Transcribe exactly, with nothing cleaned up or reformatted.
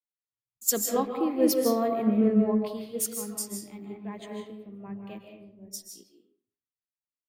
Zablocki was born in Milwaukee, Wisconsin, and he graduated from Marquette University.